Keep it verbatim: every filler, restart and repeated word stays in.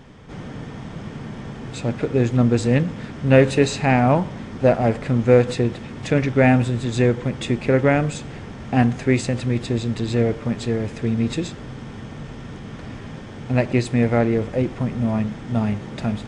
So I put those numbers in. Notice how that I've converted two hundred grams into zero point two kilograms and three centimeters into zero point zero three meters. And that gives me a value of eight point nine nine times